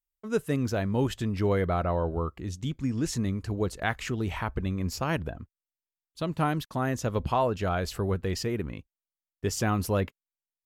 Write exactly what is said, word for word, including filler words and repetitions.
One of the things I most enjoy about our work is deeply listening to what's actually happening inside them. Sometimes clients have apologized for what they say to me. This sounds like,